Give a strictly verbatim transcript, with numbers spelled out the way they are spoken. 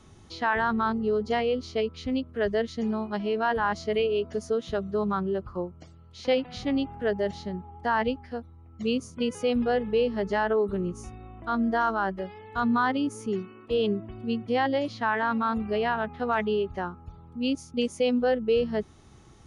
શાળામાં યોજાયેલ શૈક્ષણિક પ્રદર્શનનો અહેવાલ આશરે એકસો શબ્દોમાં લખો. શૈક્ષણિક પ્રદર્શન તારીખ વીસ ડિસેમ્બર બે હજાર ઓગણીસ. અમદાવાદ. અમારી સી એન વિદ્યાલય શાળામાં ગયા અઠવાડિયે તા વીસ ડિસેમ્બર બે હજાર